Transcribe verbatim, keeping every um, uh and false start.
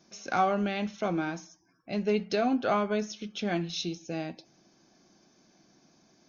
our men from us, and they don't always return," she said.